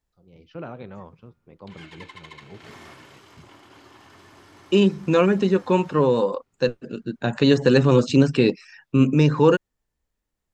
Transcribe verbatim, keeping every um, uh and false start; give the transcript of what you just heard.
Ahí. Yo la verdad que no, yo me compro el teléfono que me gusta. Y normalmente yo compro te- aquellos teléfonos chinos que m- mejor